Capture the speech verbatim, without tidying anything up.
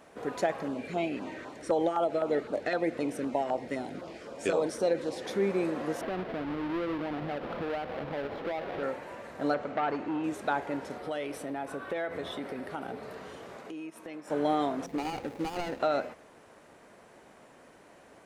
protecting the pain. So a lot of other, everything's involved then. So yeah. instead of just treating the symptom, we really want to help correct the whole structure and let the body ease back into place. And as a therapist, you can kind of ease things alone. It's not, it's not a, a